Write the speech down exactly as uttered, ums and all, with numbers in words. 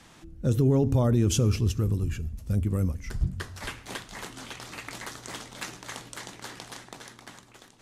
as the World Party of Socialist Revolution. Thank you very much.